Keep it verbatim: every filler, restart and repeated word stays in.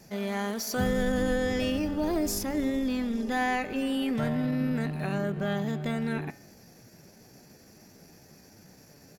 يا صل وسلم دائما أبدا